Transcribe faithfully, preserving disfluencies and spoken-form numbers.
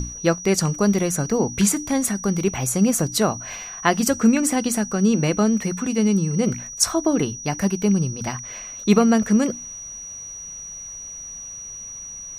역대 정권들에서도 비슷한 사건들이 발생했었죠. 악의적 금융사기 사건이 매번 되풀이되는 이유는 처벌이 약하기 때문입니다. 이번만큼은